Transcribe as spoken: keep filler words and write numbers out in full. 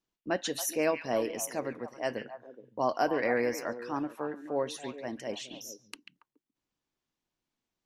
Much of Scale Pay is covered with heather, while other areas are conifer forestry plantations.